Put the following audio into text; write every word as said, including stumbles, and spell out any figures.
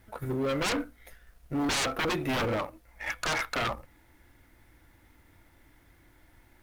كذوامان نعطري ديالها حقا حقا.